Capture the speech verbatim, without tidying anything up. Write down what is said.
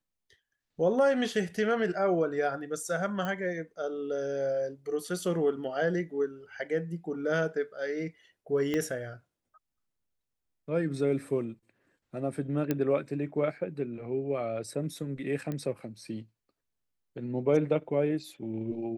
والله مش اهتمامي الأول يعني، بس أهم حاجة يبقى ال- البروسيسور والمعالج والحاجات دي كلها تبقى إيه، كويسة يعني. طيب زي الفل. انا في دماغي دلوقتي ليك واحد اللي هو سامسونج اي خمسة وخمسين. الموبايل ده كويس